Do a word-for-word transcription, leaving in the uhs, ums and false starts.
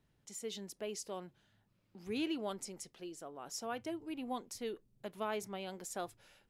decisions based on really wanting to please Allah. So I don't really want to advise my younger self,